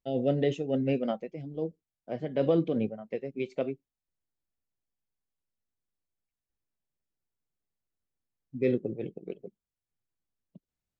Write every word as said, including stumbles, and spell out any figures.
One ratio one में ही बनाते थे हम लोग। ऐसा डबल तो नहीं बनाते थे बीच का भी। बिल्कुल बिल्कुल बिल्कुल।